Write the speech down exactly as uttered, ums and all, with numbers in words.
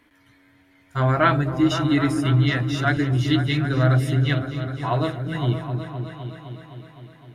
Тавара мӗнле ҫитерессене, ҫакӑн ӗҫе тен кӑларассене палӑртнӑ-и?